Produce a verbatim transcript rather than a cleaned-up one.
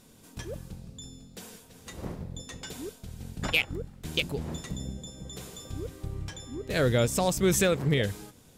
Yeah. Yeah, cool. There we go. It's all smooth sailing from here.